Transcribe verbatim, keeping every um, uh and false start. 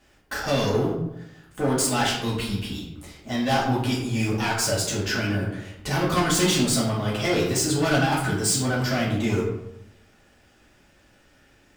co forward slash O P P. And that will get you access to a trainer to have a conversation with someone like, hey, this is what I'm after, this is what I'm trying to do.